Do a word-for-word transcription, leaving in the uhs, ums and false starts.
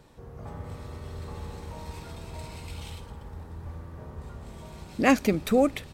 Nach dem Tod